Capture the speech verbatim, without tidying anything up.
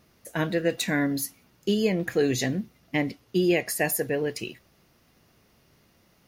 under the terms e-inclusion and e-accessibility.